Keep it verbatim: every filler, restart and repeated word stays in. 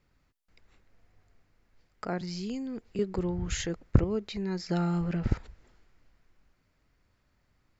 корзину игрушек про динозавров